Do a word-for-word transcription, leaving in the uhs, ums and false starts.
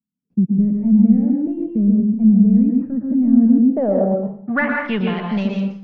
teacher, and they're amazing and very personality-filled rescue mat named